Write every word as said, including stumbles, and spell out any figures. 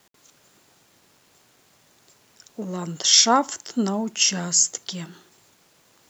ландшафт на участке